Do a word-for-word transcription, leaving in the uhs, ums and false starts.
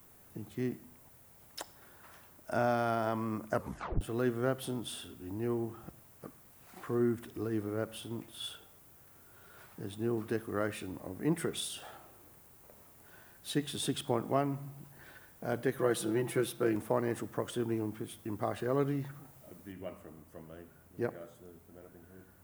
Thank you. Um, a leave of absence, Neil approved leave of absence. There's Neil declaration of interests. Six to six point one, uh, declaration of interest being financial proximity and impartiality. It'd be one from, from me. Yep.